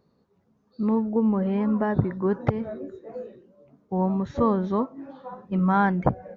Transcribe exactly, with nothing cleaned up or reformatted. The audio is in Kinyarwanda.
n'ubw umuhemba bigote uwo musozo impande